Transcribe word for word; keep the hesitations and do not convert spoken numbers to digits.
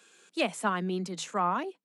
Yes, I mean to try.